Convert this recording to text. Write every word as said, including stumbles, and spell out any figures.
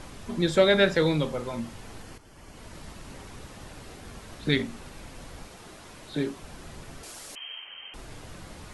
Newsom es del segundo, perdón. Sí. Sí.